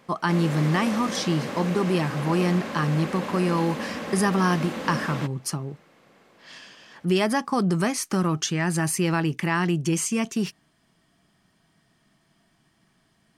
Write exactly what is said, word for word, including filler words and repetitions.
ani v najhorších obdobiach vojen a nepokojov za vlády Achabovcov. Viac ako dve storočia zasievali králi desiatich